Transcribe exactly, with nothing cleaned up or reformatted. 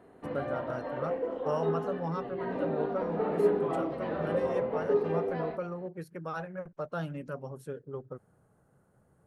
पर जाता है थोड़ा। और मतलब वहाँ पे मैंने जब लोकल लोगों से पूछा तो मैंने ये पाया कि वहाँ पे लोकल लोगों को इसके बारे में पता ही नहीं था, बहुत से लोकल